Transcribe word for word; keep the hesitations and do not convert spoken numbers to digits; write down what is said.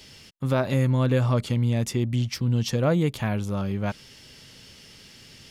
و اعمال حاکمیت بیچون و چرای کرزی و